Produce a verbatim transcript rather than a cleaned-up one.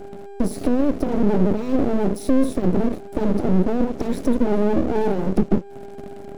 De steun tegen de brei in het Suze fabriek komt op boven tachtig miljoen euro.